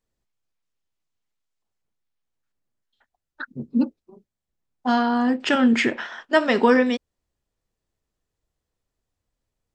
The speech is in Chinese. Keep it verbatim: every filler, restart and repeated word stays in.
啊，政治，那美国人民